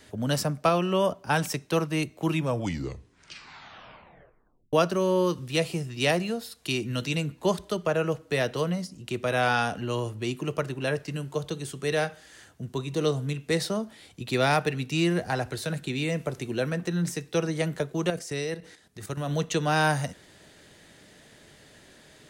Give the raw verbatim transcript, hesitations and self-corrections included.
Comuna de San Pablo al sector de Currimahuida. Cuatro viajes diarios que no tienen costo para los peatones y que para los vehículos particulares tiene un costo que supera un poquito los dos mil pesos y que va a permitir a las personas que viven particularmente en el sector de Yancacura acceder de forma mucho más